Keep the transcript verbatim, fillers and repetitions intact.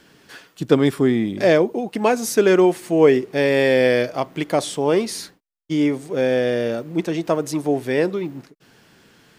que também foi... É, o, o que mais acelerou foi é, aplicações que é, muita gente estava desenvolvendo,